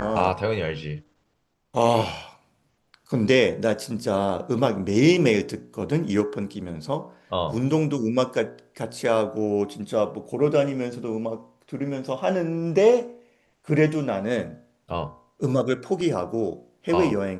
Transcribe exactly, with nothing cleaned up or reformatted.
아, 당연히 알지. 아, 근데 나 진짜 음악 매일매일 듣거든, 이어폰 끼면서. 어. 운동도 음악 가- 같이 하고, 진짜 뭐 걸어 다니면서도 음악 들으면서 하는데, 그래도 나는 어. 음악을 포기하고 어. 해외여행